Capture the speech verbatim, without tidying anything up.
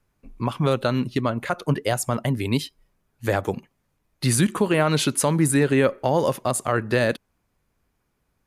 machen wir dann hier mal einen Cut und erstmal ein wenig Werbung. Die südkoreanische Zombie-Serie All of Us Are Dead